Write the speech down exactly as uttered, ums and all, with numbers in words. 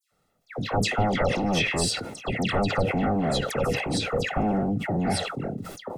You can't have ownership, but you can't have the ownership of things for feminine or masculine.